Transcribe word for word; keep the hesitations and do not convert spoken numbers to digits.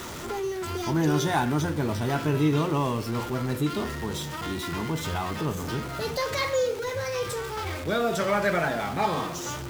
Hombre, no sé, a no ser que los haya perdido los, los cuernecitos, pues, y si no, pues será otro, no sé. Me toca mi huevo de chocolate. Huevo de chocolate para Eva, vamos.